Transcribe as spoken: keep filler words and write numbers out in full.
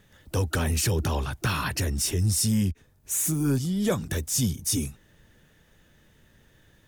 都感受到了大战前夕死一样的寂静。